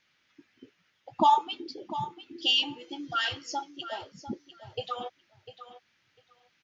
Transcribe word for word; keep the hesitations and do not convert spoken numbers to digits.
A comet came within miles of the Earth. It